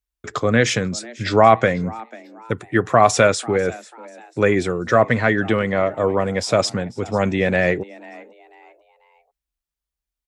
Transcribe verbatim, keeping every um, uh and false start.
with clinicians, dropping the, your process with laser, dropping how you're doing a, a running assessment with RunDNA.